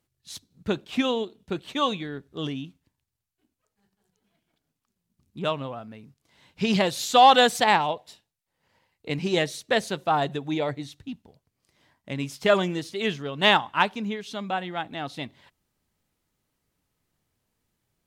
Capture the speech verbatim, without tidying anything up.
pecul- peculiarly, y'all know what I mean. He has sought us out, and He has specified that we are His people. And He's telling this to Israel. Now, I can hear somebody right now saying,